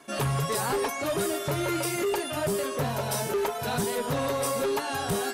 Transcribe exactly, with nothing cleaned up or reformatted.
प्यार कौन चीज बट प्यार काहे भोगला